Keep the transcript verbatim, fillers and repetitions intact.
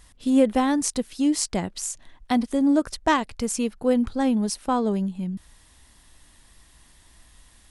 He advanced a few steps and then looked back to see if Gwynplaine was following him.